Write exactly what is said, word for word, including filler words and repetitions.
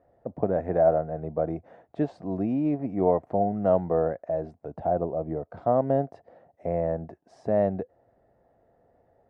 put a hit out on anybody, just leave your phone number as the title of your comment and send